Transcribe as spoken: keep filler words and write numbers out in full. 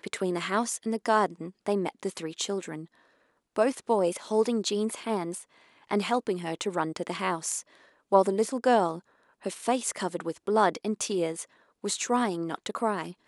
Between the house and the garden they met the three children, both boys holding Jean's hands and helping her to run to the house, while the little girl, her face covered with blood and tears, was trying not to cry.